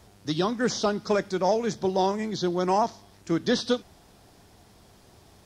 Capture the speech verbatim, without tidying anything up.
The younger son collected all his belongings and went off to a distant